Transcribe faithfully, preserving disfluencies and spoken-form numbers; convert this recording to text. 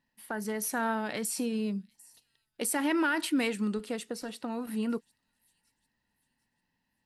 fazer essa, esse, esse arremate mesmo do que as pessoas estão ouvindo.